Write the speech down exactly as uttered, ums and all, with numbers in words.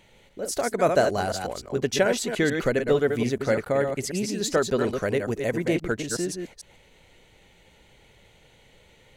Let's talk about that last one. With the Chime Secured Credit Builder Visa credit card, it's easy to start building credit with everyday purchases